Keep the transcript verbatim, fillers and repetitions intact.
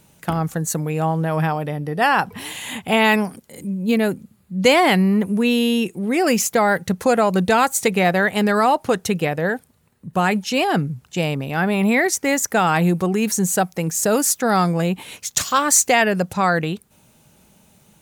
conference, and we all know how it ended up. And, you know, then we really start to put all the dots together, and they're all put together by Jim, Jamie. I mean, here's this guy who believes in something so strongly. He's tossed out of the party.